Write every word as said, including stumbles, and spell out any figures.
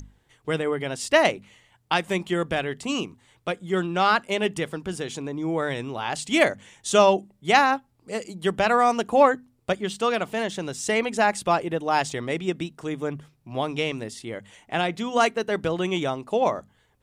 where they were going to stay. I think you're a better team, but you're not in a different position than you were in last year. So, yeah, you're better on the court, but you're still going to finish in the same exact spot you did last year. Maybe you beat Cleveland one game this year. And I do like that they're building a young core.